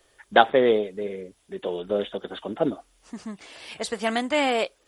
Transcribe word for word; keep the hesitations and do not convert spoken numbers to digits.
da fe de, de, de todo, de todo esto que estás contando. Especialmente